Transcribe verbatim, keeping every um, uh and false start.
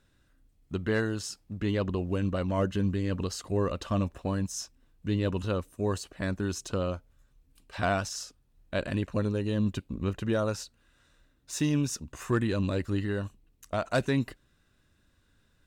the Bears being able to win by margin, being able to score a ton of points, being able to force Panthers to pass at any point in their game, to, to be honest, seems pretty unlikely here. I, I think